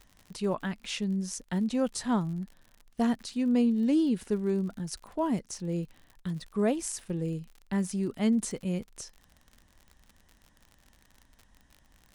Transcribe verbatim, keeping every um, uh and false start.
your actions and your tongue, that you may leave the room as quietly and gracefully as you enter it.